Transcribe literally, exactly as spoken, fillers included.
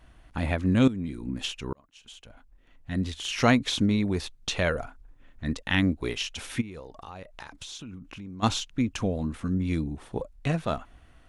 I have known you, Mister Rochester, and it strikes me with terror and anguish to feel I absolutely must be torn from you for ever.